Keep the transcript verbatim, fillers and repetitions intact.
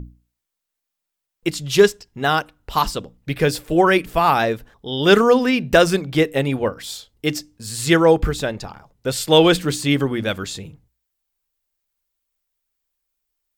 It's just not possible because four eighty-five literally doesn't get any worse. It's zero percentile, the slowest receiver we've ever seen.